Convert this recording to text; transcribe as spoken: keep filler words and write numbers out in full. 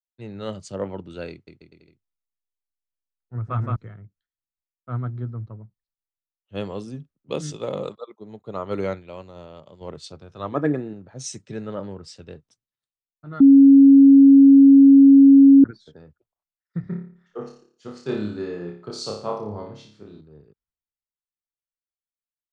إن أنا هاتصرّف برضه زيه. أنا فاهمك يعني، فاهمك جدًا طبعًا. فاهم قصدي؟ بس إمم. ده ده اللي كنت ممكن أعمله يعني لو أنا أنور السادات. أنا عامةً باحس كتير إن أنا أنور السادات. أنا السادات. شُفت شُفت ال القصة بتاعته وهو ماشي في ال